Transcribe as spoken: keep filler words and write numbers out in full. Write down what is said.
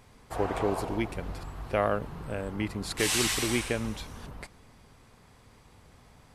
before the close of the weekend. There are uh, meetings scheduled for the weekend.